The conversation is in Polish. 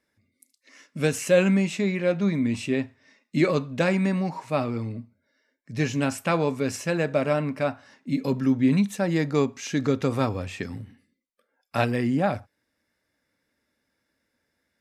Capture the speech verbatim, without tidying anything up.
Weselmy się i radujmy się i oddajmy Mu chwałę, gdyż nastało wesele baranka i oblubienica Jego przygotowała się. Ale jak?